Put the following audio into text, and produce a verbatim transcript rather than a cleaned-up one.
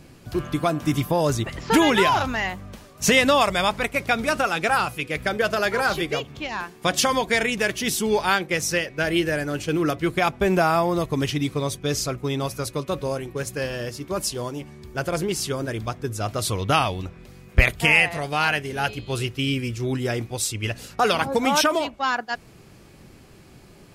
tutti quanti tifosi. Sono Giulia! Enorme! Sei enorme, ma perché è cambiata la grafica? È cambiata la grafica. Facciamo che riderci su, anche se da ridere non c'è nulla più che up and down, come ci dicono spesso alcuni nostri ascoltatori in queste situazioni. La trasmissione è ribattezzata solo down. Perché eh, trovare sì. dei lati positivi, Giulia, è impossibile. Allora, oh, cominciamo. Oggi, guarda.